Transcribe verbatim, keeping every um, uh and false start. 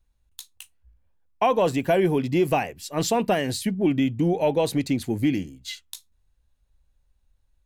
August dey carry holiday vibes and sometimes people dey do August meetings for village.